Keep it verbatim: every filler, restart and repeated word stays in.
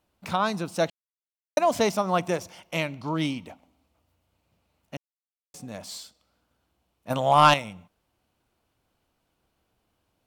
kinds of sexual. They don't say something like this, and greed, and business, and lying.